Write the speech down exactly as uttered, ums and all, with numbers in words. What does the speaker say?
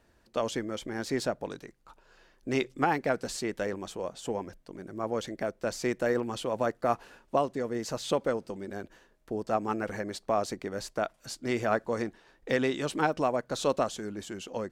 osin myös meidän sisäpolitiikkaa. Niin mä en käytä siitä ilmaisua suomettuminen. Mä voisin käyttää siitä ilmaisua vaikka valtioviisas sopeutuminen. Puhutaan Mannerheimista, Paasikivestä niihin aikoihin. Eli jos mä ajatellaan vaikka sotasyyllisyysoikeutta,